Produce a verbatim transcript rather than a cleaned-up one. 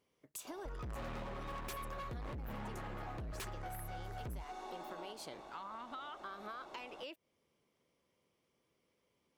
Till it comes one hundred fifty-nine dollars to get the same exact information. Uh-huh. Uh-huh. And if